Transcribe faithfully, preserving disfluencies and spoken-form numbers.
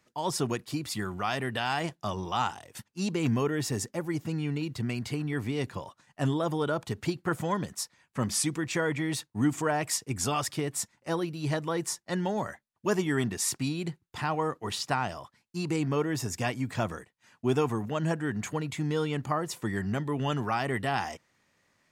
Also what keeps your ride or die alive. eBay Motors has everything you need to maintain your vehicle and level it up to peak performance. From superchargers, roof racks, exhaust kits, L E D headlights, and more. Whether you're into speed, power, or style, eBay Motors has got you covered. With over one hundred twenty-two million parts for your number one ride or die.